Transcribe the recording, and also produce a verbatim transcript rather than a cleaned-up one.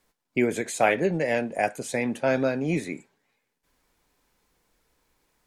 He was excited and at the same time uneasy.